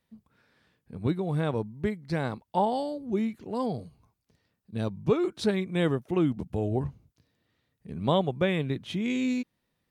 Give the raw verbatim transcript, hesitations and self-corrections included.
And we're going to have a big time all week long. Now, Boots ain't never flew before. And Mama Bandit, she